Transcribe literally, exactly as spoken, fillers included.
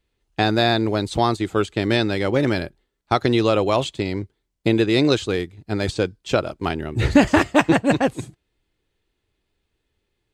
And then when Swansea first came in, they go, wait a minute, how can you let a Welsh team into the English league? And they said, shut up, mind your own business. That's